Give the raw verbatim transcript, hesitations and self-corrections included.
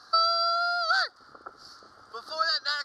Before that